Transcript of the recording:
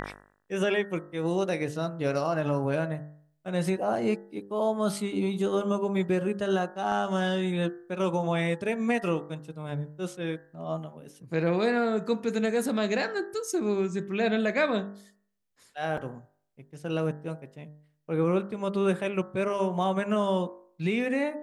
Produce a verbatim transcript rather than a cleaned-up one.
Y salí porque puta que son llorones los weones. Van a decir, ay, es que como si yo duermo con mi perrita en la cama y el perro como de tres metros, conchetumare. Entonces, no, no puede ser. Pero bueno, cómprate una casa más grande entonces, pues, si el problema no es la cama. Claro, es que esa es la cuestión, ¿cachai? Porque por último tú dejas los perros más o menos libres